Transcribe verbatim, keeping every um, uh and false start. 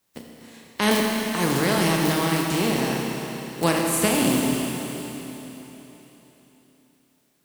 And I really have no idea what it's saying.